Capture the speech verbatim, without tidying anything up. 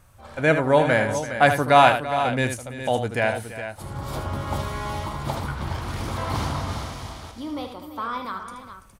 And they have a romance. I forgot amidst all the death. You make a fine octopus.